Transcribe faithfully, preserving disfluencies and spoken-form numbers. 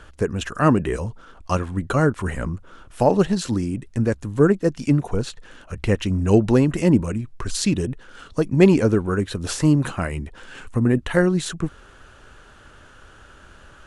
that Mister Armadale, out of regard for him, followed his lead, and that the verdict at the inquest, attaching no blame to anybody, proceeded, like many other verdicts of the same kind, from an entirely super...